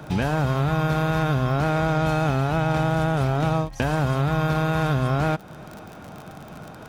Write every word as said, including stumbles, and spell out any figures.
now, now.